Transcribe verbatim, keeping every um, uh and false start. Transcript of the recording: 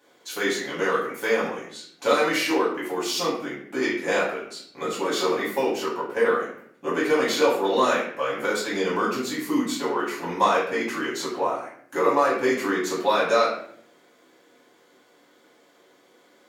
It's facing American families. Time is short before something big happens, and that's why so many folks are preparing. They're becoming self-reliant by investing in emergency food storage from My Patriot Supply. Go to my patriot supply dot com.